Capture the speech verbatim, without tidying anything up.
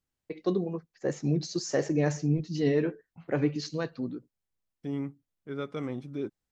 que todo mundo fizesse muito sucesso e ganhasse muito dinheiro para ver que isso não é tudo. Sim, exatamente.